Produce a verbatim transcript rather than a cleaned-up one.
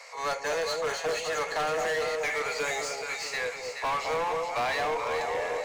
Obywatele społeczności lokalnej tego rodzaju instytucje tworzą, dbają o nie.